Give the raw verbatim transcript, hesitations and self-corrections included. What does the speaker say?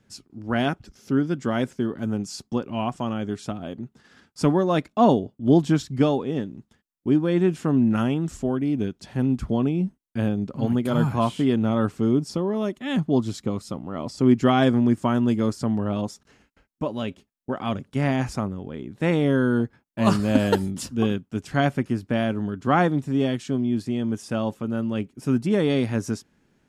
It's wrapped through the drive-thru and then split off on either side. So we're like, oh, we'll just go in. We waited from nine forty to ten twenty and oh only got gosh. our coffee and not our food. So we're like, eh, we'll just go somewhere else. So we drive and we finally go somewhere else. But like, we're out of gas on the way there. And then the, the traffic is bad when we're driving to the actual museum itself. And then like, so the D I A has this